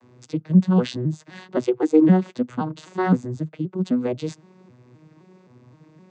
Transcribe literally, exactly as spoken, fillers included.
contortions, but it was enough to prompt thousands of people to register.